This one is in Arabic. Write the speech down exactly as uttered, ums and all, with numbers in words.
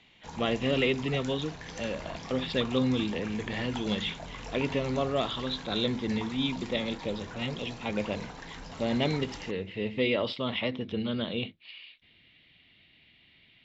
وبعد كده لقيت الدنيا باظت، آه، اروح سايب لهم ال- الجهاز وماشي. اجي تاني مرة خلاص اتعلمت ان دي بتعمل كذا، فاهم، اشوف حاجة تانية. فنمت في في فيا اصلا حتة ان انا ايه،